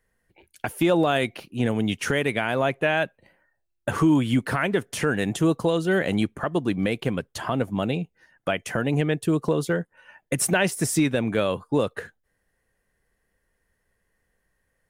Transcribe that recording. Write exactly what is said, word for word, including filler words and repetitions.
I feel like, you know, when you trade a guy like that, who you kind of turn into a closer, and you probably make him a ton of money by turning him into a closer, it's nice to see them go, look,